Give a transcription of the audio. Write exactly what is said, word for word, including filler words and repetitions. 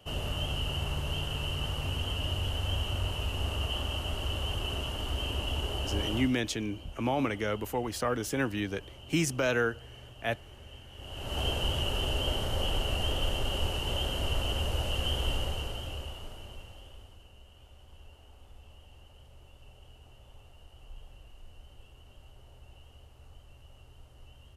And you mentioned a moment ago, before we started this interview, that he's better at